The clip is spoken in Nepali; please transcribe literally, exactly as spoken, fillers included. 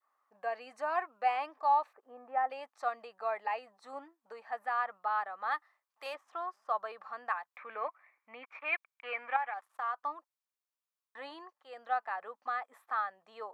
द रिजर्भ ब्याङ्क अफ इन्डियाले चण्डीगढलाई जुन दुई हजार बाह्रमा तेस्रो सबैभन्दा ठुलो निक्षेप केन्द्र र सातौँ ऋण केन्द्रका रूपमा स्थान दियो।